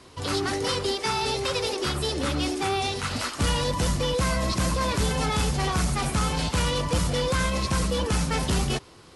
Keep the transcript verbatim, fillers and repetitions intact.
Ich mach mir die Welt, bitte, bitte, wie sie mir gefällt. Hey, Pippi Langstrumpf, tolle Rita, verlockt das Tag. Hey, Pippi Langstrumpf, die macht, was ihr gefällt.